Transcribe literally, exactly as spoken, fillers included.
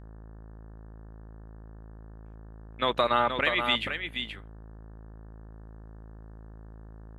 Não, tá na Prime Video.